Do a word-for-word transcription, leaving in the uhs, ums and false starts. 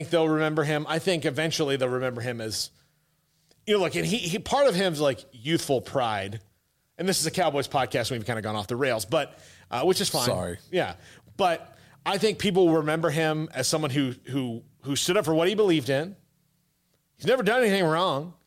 they'll remember him. I think eventually they'll remember him as, you know, look, and he, he part of him's like youthful pride. And this is a Cowboys podcast. We've kind of gone off the rails, but uh, which is fine. Sorry. Yeah. But I think people will remember him as someone who who who stood up for what he believed in. He's never done anything wrong.